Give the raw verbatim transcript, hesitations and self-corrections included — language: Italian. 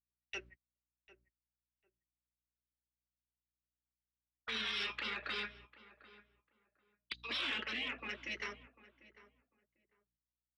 Carina come attività.